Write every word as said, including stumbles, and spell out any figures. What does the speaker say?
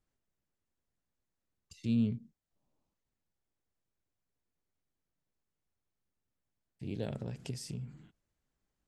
Sí, sí, la verdad es que sí.